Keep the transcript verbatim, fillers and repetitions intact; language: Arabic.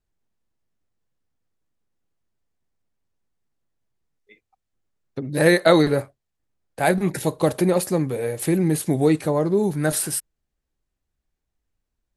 طب ده رايق قوي ده. انت عارف، انت فكرتني اصلا بفيلم اسمه بويكا برضه في نفس